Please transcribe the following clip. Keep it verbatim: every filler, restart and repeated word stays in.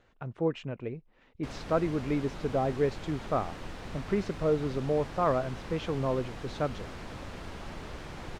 Unfortunately, its study would lead us to digress too far and presupposes a more thorough and special knowledge of the subject.